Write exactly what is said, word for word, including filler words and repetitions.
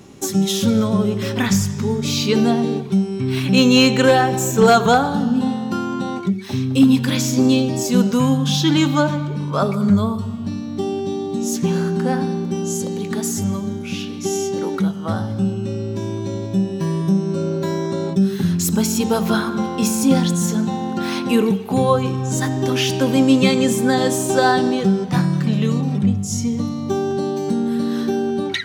смешной, распущенной, и не играть словами, и не краснеть удушливой волной, слегка соприкоснувшись рукавами. Спасибо вам и сердцем, и рукой за то, что вы меня, не зная сами, так любите.